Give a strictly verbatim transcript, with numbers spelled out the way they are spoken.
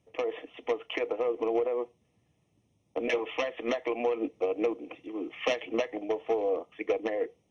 the person supposed to kill the husband or whatever. Her name was Frances McLemore uh, Newton. She was Frances McLemore before she got married.